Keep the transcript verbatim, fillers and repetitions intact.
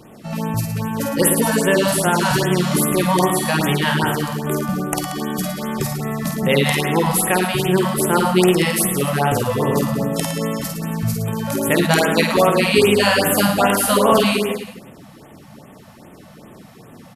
Después de los años que hemos caminado, tenemos caminos aún inexplorados, sendas recorridas a paso libre.